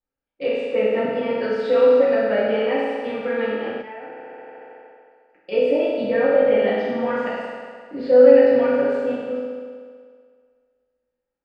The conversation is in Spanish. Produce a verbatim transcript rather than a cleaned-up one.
Este, también los shows de las ballenas siempre me encantaron. Ese y yo creo que de las morsas. El show de las morsas siempre